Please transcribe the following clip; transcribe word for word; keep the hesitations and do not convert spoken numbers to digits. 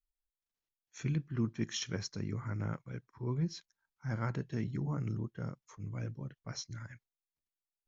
Philipp Ludwigs Schwester Johanna Walpurgis heiratete Johann Lothar von Walbord-Bassenheim.